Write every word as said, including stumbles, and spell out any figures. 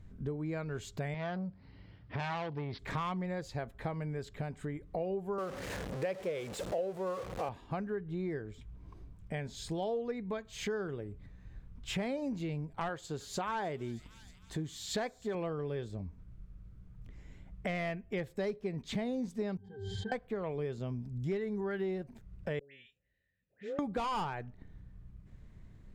Do we understand how these communists have come in this country over decades, over a hundred years, and slowly but surely changing our society to secularism? And if they can change them to secularism, getting rid of a true God,